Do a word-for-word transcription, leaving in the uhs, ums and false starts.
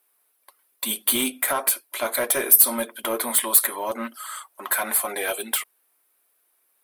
Die G-Cut-Plakette ist somit bedeutungslos geworden und kann von der Windrush